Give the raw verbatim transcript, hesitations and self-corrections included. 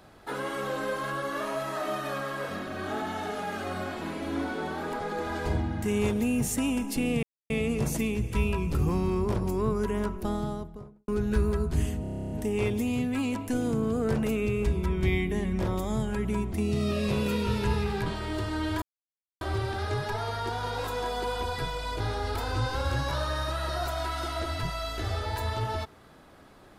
తెలిసి చేసితి ఘోర పాపములు తెలివితోనే విడనాడితి